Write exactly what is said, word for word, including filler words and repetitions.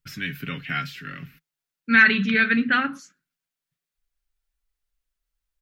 assassinate Fidel Castro. Maddie, do you have any thoughts?